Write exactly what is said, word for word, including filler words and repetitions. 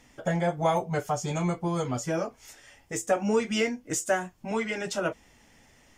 Tanga, wow, me fascinó, me pudo demasiado. Está muy bien, está muy bien hecha la...